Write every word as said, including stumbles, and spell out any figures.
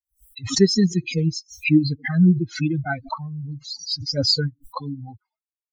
If this is the case, he was apparently defeated by Coenwulf's successor, Ceolwulf.